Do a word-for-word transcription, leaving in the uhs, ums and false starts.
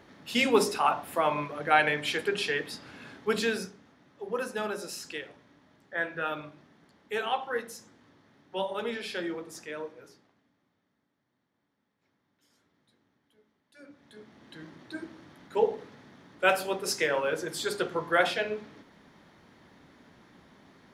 He was taught from a guy named Shifted Shapes, which is what is known as a scale. And um, it operates, well, let me just show you what the scale is. Cool. That's what the scale is. It's just a progression